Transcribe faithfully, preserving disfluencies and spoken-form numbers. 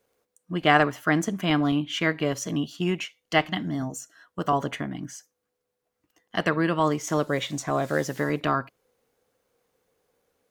We gather with friends and family, share gifts, and eat huge, decadent meals with all the trimmings. At the root of all these celebrations, however, is a very dark